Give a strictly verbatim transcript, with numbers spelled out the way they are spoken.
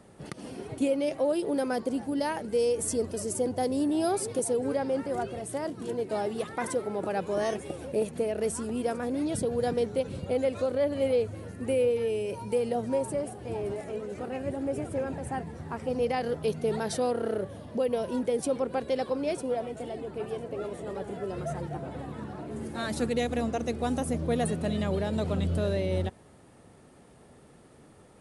Tiene hoy una matrícula de ciento sesenta niños que seguramente va a crecer, tiene todavía espacio como para poder este, recibir a más niños, seguramente en el correr de, de, de los meses, eh, en el correr de los meses se va a empezar a generar este, mayor bueno, intención por parte de la comunidad y seguramente el año que viene tengamos una matrícula más alta. Ah, yo quería preguntarte cuántas escuelas se están inaugurando con esto de la